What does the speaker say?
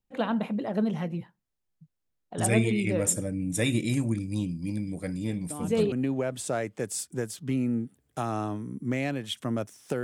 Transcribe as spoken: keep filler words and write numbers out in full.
بشكل عام بحب الاغاني الهاديه، زي الاغاني ايه ال- مثلا؟ زي ايه والمين مين المغنيين gone to a المفضلين؟ زي new website that's that's being um, managed from a third